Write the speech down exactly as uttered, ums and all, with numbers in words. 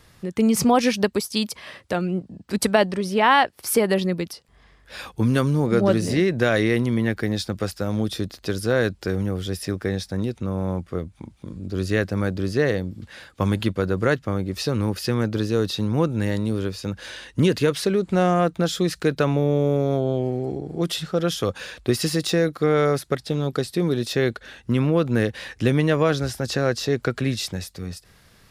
Ты не сможешь допустить, там, у тебя друзья, все должны быть У меня много модные. друзей, да, и они меня, конечно, постоянно мучают и терзают. У меня уже сил, конечно, нет, но друзья — это мои друзья. Помоги подобрать, помоги все. Но все мои друзья очень модные, они уже все... Нет, я абсолютно отношусь к этому очень хорошо. То есть если человек в спортивном костюме или человек не модный, для меня важно сначала человек как личность, то есть